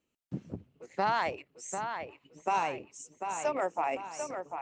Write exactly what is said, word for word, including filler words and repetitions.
Vibes, vibes, vibes, summer vibes, summer vibes.